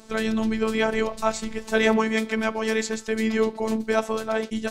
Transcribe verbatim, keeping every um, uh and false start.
trayendo un vídeo diario, así que estaría muy bien que me apoyarais este vídeo con un pedazo de like y ya.